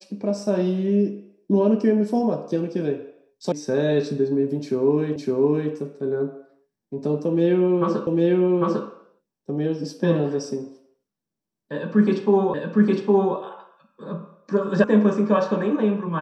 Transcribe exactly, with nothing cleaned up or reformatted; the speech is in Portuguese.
que para sair no ano que eu ia me formar, que é ano que vem. Só sete, dois mil e vinte e oito, tá ligado? Então tô meio. Nossa, tô meio. Nossa. Tô meio esperando, assim. É porque, tipo. É porque, tipo. Já tem tempo assim que eu acho que eu nem lembro mais.